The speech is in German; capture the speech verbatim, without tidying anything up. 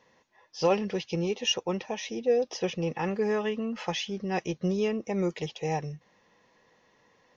Sollen durch genetische Unterschiede zwischen den Angehörigen verschiedener Ethnien ermöglicht werden.